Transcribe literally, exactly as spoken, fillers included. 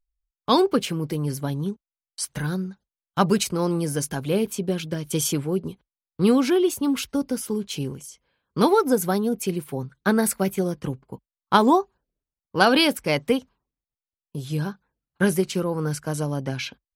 А он почему-то не звонил. Странно. Обычно он не заставляет себя ждать, а сегодня... Неужели с ним что-то случилось? Но вот зазвонил телефон. Она схватила трубку. «Алло? Лаврецкая, ты?» «Я?» — разочарованно сказала Даша.